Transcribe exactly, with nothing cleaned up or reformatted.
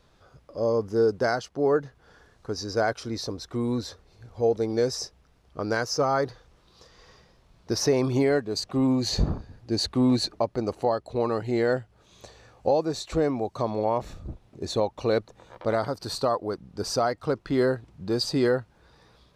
of the dashboard, because there's actually some screws holding this on that side. The same here, the screws, the screws up in the far corner here. All this trim will come off. It's all clipped, but I have to start with the side clip here, this here,